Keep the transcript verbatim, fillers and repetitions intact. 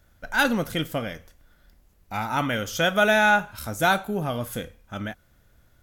ואז הוא מתחיל לפרט. העם היושב עליה, החזק הוא הרפה.